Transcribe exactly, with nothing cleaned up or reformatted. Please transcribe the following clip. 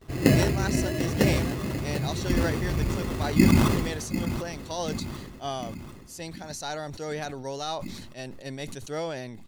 in last Sunday's game, and I'll show you right here in the clip of Aiyuk. He made a similar play in college. Um, same kind of sidearm throw. He had to roll out and, and make the throw, and